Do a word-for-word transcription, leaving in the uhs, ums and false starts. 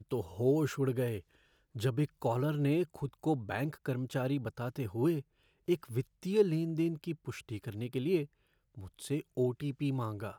तो होश उड़ गए जब एक कॉलर ने खुद को बैंक कर्मचारी बताते हुए एक वित्तीय लेन देन की पुष्टि करने के लिए मुझसे ओ टी पी माँगा।